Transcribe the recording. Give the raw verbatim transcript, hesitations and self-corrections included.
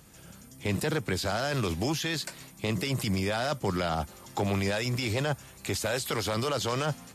Gente represada en los buses, gente intimidada por la comunidad indígena que está destrozando la zona